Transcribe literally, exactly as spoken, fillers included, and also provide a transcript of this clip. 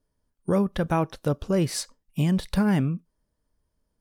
wrote about the place and time